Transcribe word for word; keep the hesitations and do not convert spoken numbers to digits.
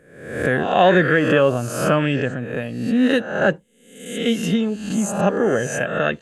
all the great deals on so many different things. You get a eighteen piece Tupperware set for like